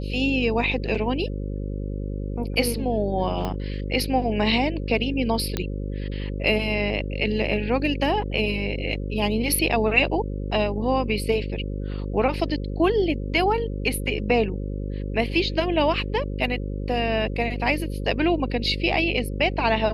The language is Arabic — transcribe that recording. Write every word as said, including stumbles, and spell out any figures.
في واحد ايراني اوكي. اسمه اسمه مهان كريمي نصري. آه، ال- الراجل ده آه، يعني نسي اوراقه آه، وهو بيسافر، ورفضت كل الدول استقباله. مفيش دولة واحدة كانت آه، كانت عايزة تستقبله، وما كانش فيه أي إثبات على